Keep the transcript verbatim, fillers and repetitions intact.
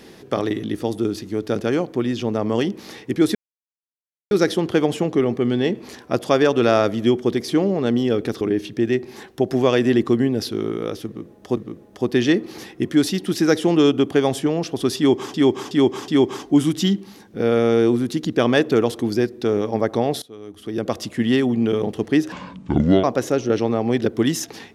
par les, les forces de sécurité intérieure, police, gendarmerie, et puis aussi aux actions de prévention que l'on peut mener à travers de la vidéoprotection. On a mis quatre le F I P D pour pouvoir aider les communes à se, à se pro protéger. Et puis aussi toutes ces actions de, de prévention, je pense aussi aux, aux, aux, aux outils, euh, aux outils qui permettent, lorsque vous êtes en vacances, que vous soyez un particulier ou une entreprise, un passage de la gendarmerie, de la police.